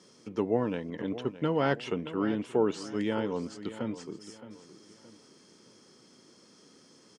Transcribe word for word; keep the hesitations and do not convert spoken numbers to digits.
the warning and took no action to reinforce the island's defenses.